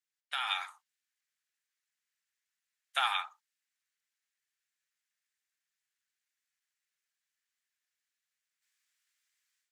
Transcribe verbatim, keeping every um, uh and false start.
Tá, tá.